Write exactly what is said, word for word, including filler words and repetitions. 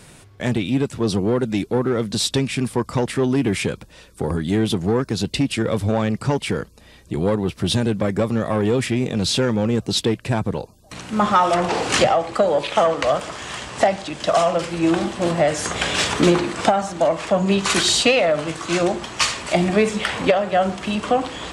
Auntie Edith was awarded the Order of Distinction for Cultural Leadership for her years of work as a teacher of Hawaiian culture. The award was presented by Governor Ariyoshi in a ceremony at the state capitol. Mahalo, Ya'okoa Paula. Thank you to all of you who has made it possible for me to share with you and with your young people